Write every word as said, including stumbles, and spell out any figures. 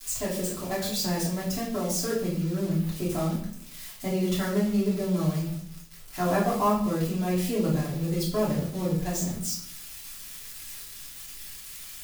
had physical exercise, and my temper will certainly be ruined, he thought, and he determined he would go mowing, however awkward he might feel about it with his brother or the peasants.